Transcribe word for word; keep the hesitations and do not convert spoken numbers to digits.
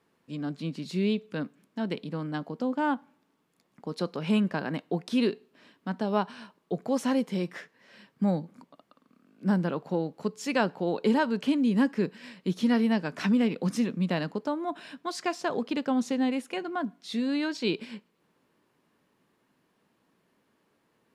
次のいちにちじゅういっぷんなので、いろんなことがこうちょっと変化がね起きる、または起こされていく、もうなんだろう、こうこっちがこう選ぶ権利なくいきなりなんか雷落ちるみたいなことももしかしたら起きるかもしれないですけれど、まあじゅうよじ